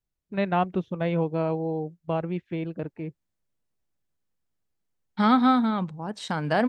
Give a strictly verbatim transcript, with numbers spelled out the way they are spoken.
ने नाम तो सुना ही होगा, वो बारहवीं फेल करके। हाँ हाँ हाँ, बहुत शानदार